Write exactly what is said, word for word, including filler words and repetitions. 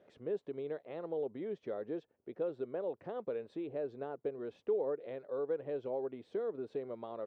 misdemeanor animal abuse charges because the mental competency has not been restored, and Irvin has already served the same amount of